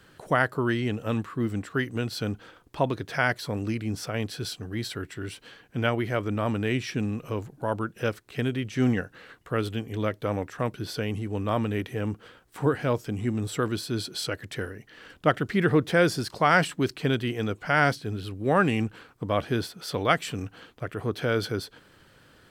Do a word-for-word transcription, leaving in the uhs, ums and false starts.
quackery and unproven treatments and public attacks on leading scientists and researchers. And now we have the nomination of Robert F. Kennedy Junior President-elect Donald Trump is saying he will nominate him for Health and Human Services Secretary. Doctor Peter Hotez has clashed with Kennedy in the past and is warning about his selection. Doctor Hotez has